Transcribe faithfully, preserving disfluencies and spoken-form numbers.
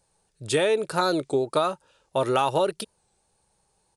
Zain Khan Coca और लाहौर की